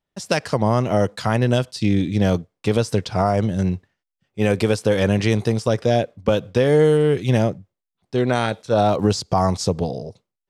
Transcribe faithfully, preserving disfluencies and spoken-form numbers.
guests that come on are kind enough to, you know, give us their time and, you know, give us their energy and things like that. But they're, you know, they're not uh, responsible